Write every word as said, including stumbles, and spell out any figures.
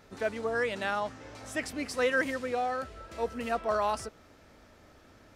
in February, and now six weeks later, here we are opening up our awesome